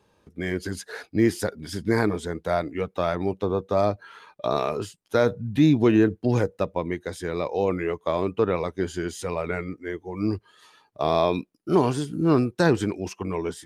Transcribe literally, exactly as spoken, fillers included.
Niin siis niissä, siis nehän on sentään jotain, mutta tota, äh, tämä diivojen puhetapa, mikä siellä on, joka on todellakin siis sellainen niin kuin, äh, no siis ne on täysin uskonnollisia.